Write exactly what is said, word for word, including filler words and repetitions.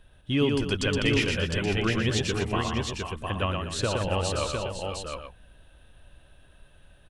Yield to the temptation, and they will bring mischief upon you, and on yourself also.